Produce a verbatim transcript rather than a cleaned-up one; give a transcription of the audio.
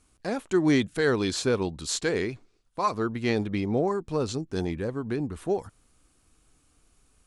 After we'd fairly settled to stay, Father began to be more pleasant than he'd ever been before.